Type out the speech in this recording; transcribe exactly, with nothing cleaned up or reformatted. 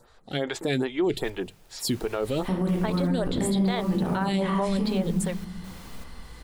I understand that you attended Supernova. I did not just attend. I volunteered at Supernova.